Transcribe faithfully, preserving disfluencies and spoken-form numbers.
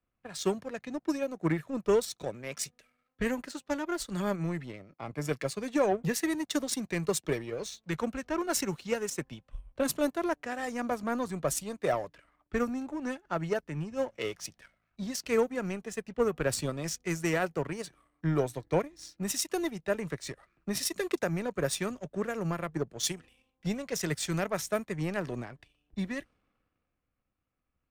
razón por la que no pudieran ocurrir juntos con éxito. Pero aunque sus palabras sonaban muy bien, antes del caso de Joe, ya se habían hecho dos intentos previos de completar una cirugía de este tipo. Trasplantar la cara y ambas manos de un paciente a otro. Pero ninguna había tenido éxito. Y es que obviamente este tipo de operaciones es de alto riesgo. Los doctores necesitan evitar la infección. Necesitan que también la operación ocurra lo más rápido posible. Tienen que seleccionar bastante bien al donante y ver